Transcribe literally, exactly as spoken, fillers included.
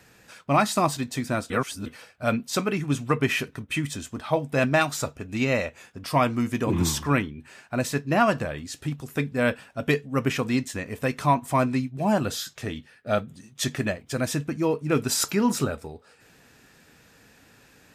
When I started in two thousand, um, somebody who was rubbish at computers would hold their mouse up in the air and try and move it on mm. the screen. And I said, nowadays, people think they're a bit rubbish on the internet if they can't find the wireless key um, to connect. And I said, but you're, you know, the skills level